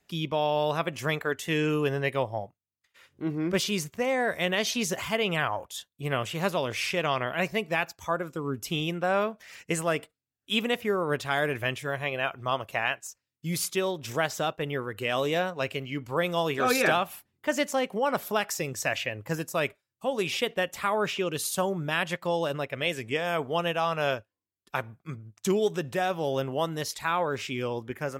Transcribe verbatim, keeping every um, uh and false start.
skee-ball, have a drink or two, and then they go home. Mm-hmm. But she's there, and as she's heading out, you know, she has all her shit on her. I think that's part of the routine, though, is like, even if you're a retired adventurer hanging out in Mama Cat's, you still dress up in your regalia, like, and you bring all your oh, yeah. stuff. Because it's like, one, a flexing session. Because it's like, holy shit, that tower shield is so magical and like amazing. Yeah, I won it on a, I dueled the devil and won this tower shield because